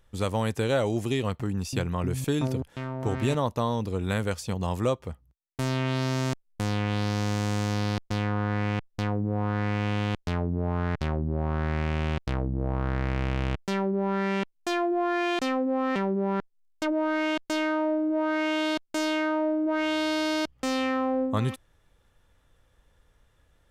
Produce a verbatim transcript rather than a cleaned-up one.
Nous avons intérêt à ouvrir un peu initialement le filtre pour bien entendre l'inversion d'enveloppe. En